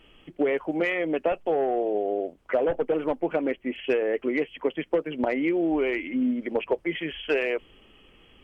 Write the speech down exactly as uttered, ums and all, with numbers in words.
που έχουμε μετά το καλό αποτέλεσμα που είχαμε στις εκλογές της εικοστής πρώτης Μαΐου, οι δημοσκοπήσεις